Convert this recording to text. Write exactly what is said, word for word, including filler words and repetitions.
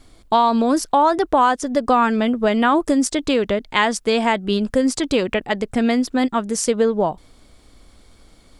Almost all the parts of the government were now constituted as they had been constituted at the commencement of the Civil War.